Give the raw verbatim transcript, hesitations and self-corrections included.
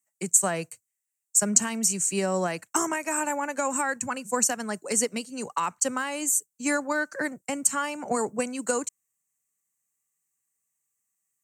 it's like sometimes you feel like, oh my God, I want to go hard twenty-four seven. Like, is it making you optimize your work or, and time? Or when you go to